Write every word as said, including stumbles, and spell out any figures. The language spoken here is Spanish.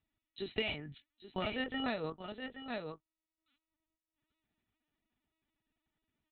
Just Dance. Just Conoce este juego, conoce este juego.